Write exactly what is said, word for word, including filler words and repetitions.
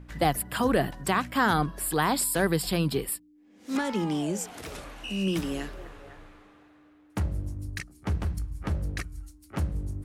That's coda.com slash service changes. Muddy Knees Media.